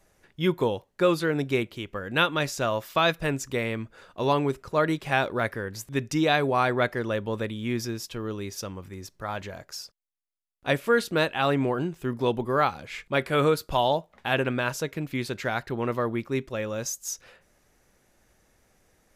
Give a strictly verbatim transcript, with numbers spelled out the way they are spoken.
Uccle, Gozer and the Gatekeeper, Not Myself, Five Pence Game, along with Clardy Cat Records, the D I Y record label that he uses to release some of these projects. I first met Ali Morton through Global Garage. My co-host Paul added a Massa Confusa track to one of our weekly playlists,